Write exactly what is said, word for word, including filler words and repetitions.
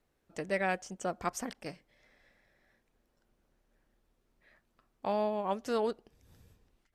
어때? 내가 진짜 밥 살게. 어, 아무튼